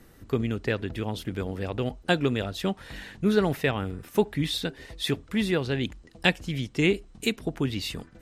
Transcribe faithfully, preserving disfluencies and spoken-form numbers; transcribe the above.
communautaire de Durance-Luberon-Verdon Agglomération, nous allons faire un focus sur plusieurs activités et propositions.